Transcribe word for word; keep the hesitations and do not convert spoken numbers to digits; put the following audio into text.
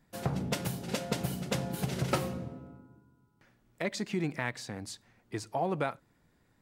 Executing accents is all about